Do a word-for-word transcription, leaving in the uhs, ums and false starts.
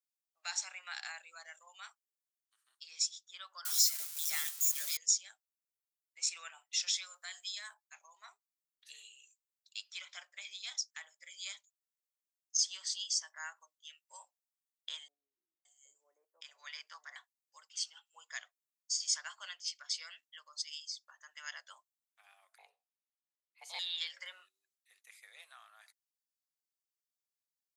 vas a, arriba, a arribar a Roma y decís, quiero conocer Milán, Florencia, decir, bueno, yo llego tal día a Roma, eh, y quiero estar tres días, a los tres días sí o sí sacaba con tiempo el, el, boleto, el boleto para, porque si no es muy caro. Si sacás con anticipación, lo conseguís bastante barato. Ah, ok. Y el, el tren... ¿El T G V no, no es?